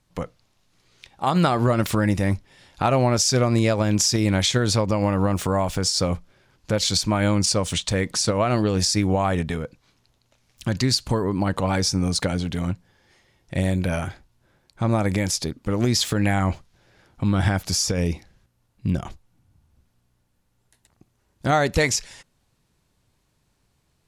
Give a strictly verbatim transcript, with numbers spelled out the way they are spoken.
But I'm not running for anything. I don't want to sit on the L N C, and I sure as hell don't want to run for office, so that's just my own selfish take. So I don't really see why to do it. I do support what Michael Heiss and those guys are doing, and uh, I'm not against it. But at least for now, I'm going to have to say no. All right, thanks.